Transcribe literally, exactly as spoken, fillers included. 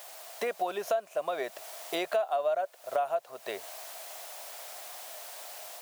ते पोलिसांसमवेत एका आवारात राहत होते.